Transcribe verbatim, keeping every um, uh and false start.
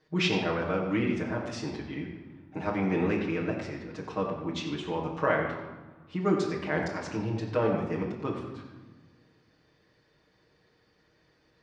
Wishing, however, really to have this interview, and having been lately elected at a club of which he was rather proud, he wrote to the Count asking him to dine with him at the Beaufort.